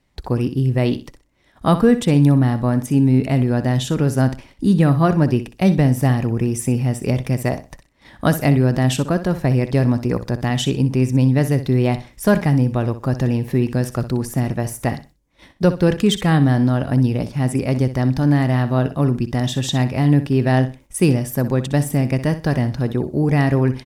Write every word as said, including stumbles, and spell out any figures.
kori éveit. A Kölcsén nyomában című előadás sorozat így a harmadik, egyben záró részéhez érkezett. Az előadásokat a Fehérgyarmati Oktatási Intézmény vezetője, Szarkáné Balogh Katalin főigazgató szervezte. doktor Kiss Kálmánnal, a Nyíregyházi Egyetem tanárával, Alubi Társaság elnökével Széles Szabolcs beszélgetett a rendhagyó óráról,